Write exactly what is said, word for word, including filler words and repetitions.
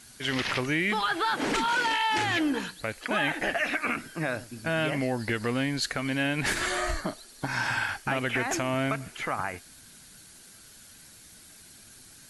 with Khalid. For the fallen! I think. uh, and yes. More Gibberlings coming in. Not I a good time. But try.